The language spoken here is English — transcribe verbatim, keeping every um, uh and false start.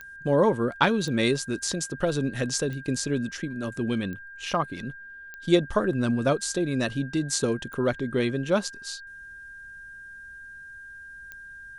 Moreover, I was amazed that since the president had said he considered the treatment of the women shocking, he had pardoned them without stating that he did so to correct a grave injustice.